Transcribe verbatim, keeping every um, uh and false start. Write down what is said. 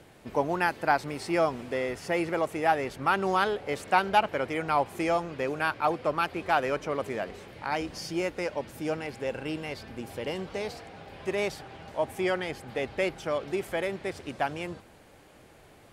con una transmisión de seis velocidades manual estándar, pero tiene una opción de una automática de ocho velocidades. Hay siete opciones de rines diferentes, tres opciones de techo diferentes y también